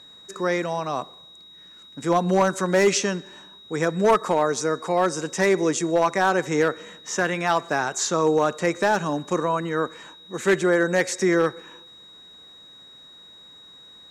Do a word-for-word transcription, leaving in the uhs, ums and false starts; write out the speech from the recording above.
grade on up. If you want more information, we have more cards. There are cards at a table as you walk out of here setting out that. So uh, take that home, put it on your refrigerator next to your